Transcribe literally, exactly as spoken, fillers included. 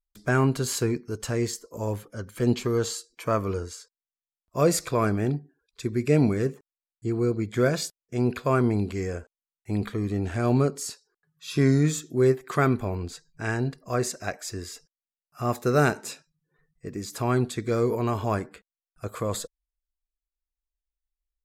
bound to suit the taste of adventurous travellers. Ice climbing. To begin with, you will be dressed in climbing gear, including helmets, shoes with crampons and ice axes. After that, it is time to go on a hike across